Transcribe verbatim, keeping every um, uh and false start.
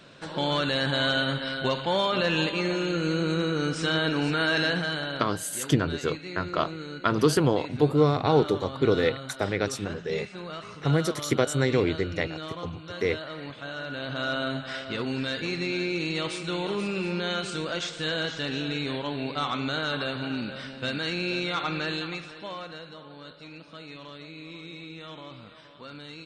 わ好きなんですよ。なんかあのどうしても僕は青とか黒で固めがちなので、たまにちょっと奇抜な色を入れてみたいなって思ってて、